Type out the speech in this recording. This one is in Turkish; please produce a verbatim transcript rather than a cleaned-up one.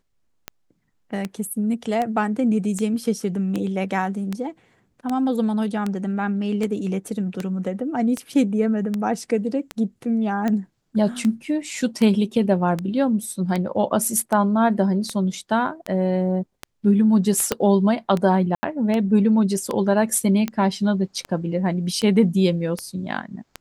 Ee, kesinlikle ben de ne diyeceğimi şaşırdım maille geldiğince. Tamam o zaman hocam dedim, ben maille de iletirim durumu dedim. Hani hiçbir şey diyemedim başka, direkt gittim yani. Ya çünkü şu tehlike de var biliyor musun? Hani o asistanlar da hani sonuçta e, bölüm hocası olmaya adaylar ve bölüm hocası olarak seneye karşına da çıkabilir. Hani bir şey de diyemiyorsun yani.